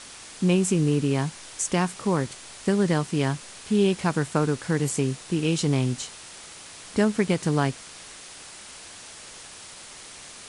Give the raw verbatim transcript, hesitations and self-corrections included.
Maisie Media, Staff Court, Philadelphia, P A. Cover photo courtesy, The Asian Age. Don't forget to like,